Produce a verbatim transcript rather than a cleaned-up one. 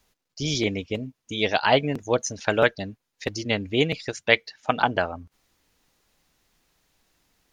Diejenigen, die ihre eigenen Wurzeln verleugnen, verdienen wenig Respekt von anderen.